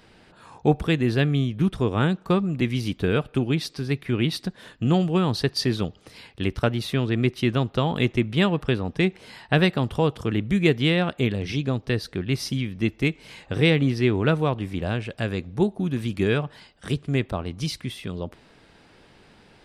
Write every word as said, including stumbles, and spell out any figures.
auprès des amis d'outre-Rhin comme des visiteurs, touristes et curistes, nombreux en cette saison. Les traditions et métiers d'antan étaient bien représentés, avec entre autres les bugadières et la gigantesque lessive d'été réalisée au lavoir du village avec beaucoup de vigueur, rythmée par les discussions en